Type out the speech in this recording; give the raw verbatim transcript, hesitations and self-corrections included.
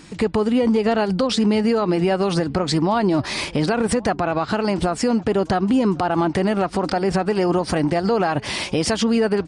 que podrían llegar al dos coma cinco a mediados del próximo año. Es la receta para bajar la inflación, pero también para mantener la fortaleza del euro frente al dólar. Esa subida del